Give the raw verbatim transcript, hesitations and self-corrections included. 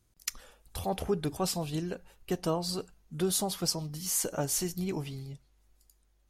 trente route de Croissanville, quatorze, deux cent soixante-dix à Cesny-aux-Vignes